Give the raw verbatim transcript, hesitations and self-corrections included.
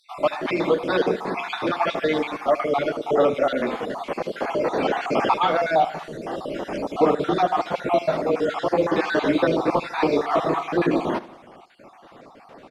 ஒரு